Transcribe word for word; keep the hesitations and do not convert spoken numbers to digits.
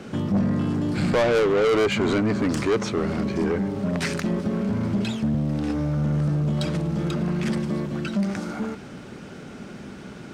fire roadish as anything gets around here.